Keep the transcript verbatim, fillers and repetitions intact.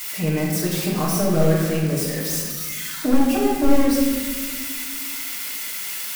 payments, which can also lower claim reserves. When can employers